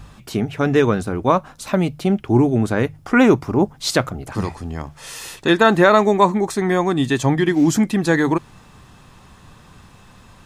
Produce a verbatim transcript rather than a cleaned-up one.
팀 현대건설과 삼 위 팀 도로공사의 플레이오프로 시작합니다. 그렇군요. 자, 일단 대한항공과 흥국생명은 이제 정규리그 우승팀 자격으로